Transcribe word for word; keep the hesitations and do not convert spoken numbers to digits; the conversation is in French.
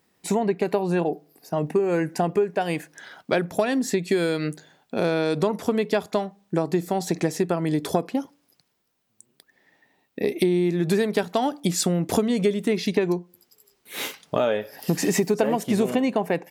souvent des quatorze euros. C'est un peu, c'est un peu le tarif. Bah, le problème, c'est que euh, dans le premier quart-temps, leur défense est classée parmi les trois pires. Et, et le deuxième quart-temps, ils sont premiers égalité avec Chicago. Ouais, ouais. Donc c'est, c'est totalement c'est schizophrénique ont... en fait.